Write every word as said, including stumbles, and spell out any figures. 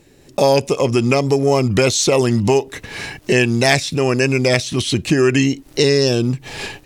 author of the number one best-selling book in national and international security, and